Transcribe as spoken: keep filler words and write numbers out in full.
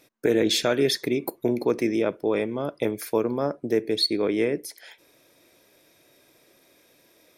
Per això li escric un quotidià poema en forma de pessigolleig